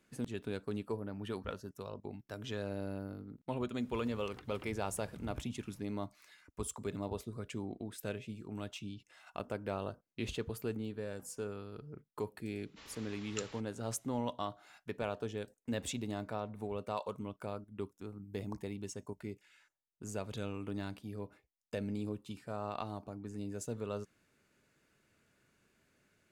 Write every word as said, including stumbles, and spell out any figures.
Myslím, že to jako nikoho nemůže urazit to album, takže mohlo by to mít podle mě velký, velký zásah napříč různýma podskupinama posluchačů, u starších, u mladších a tak dále. Ještě poslední věc, Koky se mi líbí, že jako nezhasnul a vypadá to, že nepřijde nějaká dvouletá odmlka, během který by se Koky zavřel do nějakého temného ticha a pak by z něj zase vylezl.